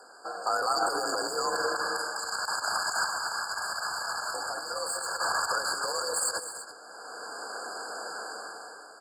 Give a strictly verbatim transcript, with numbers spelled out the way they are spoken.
Adelante, bienvenido. Compañeros regidores.